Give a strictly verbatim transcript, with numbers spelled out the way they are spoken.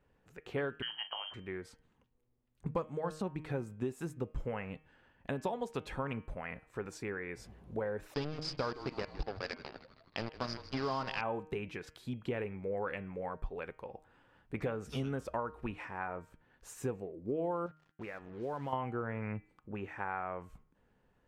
the characters introduced, but more so because this is the point, and it's almost a turning point for the series, where things start to get political. And from here on out, they just keep getting more and more political. Because in this arc, we have civil war, we have warmongering, we have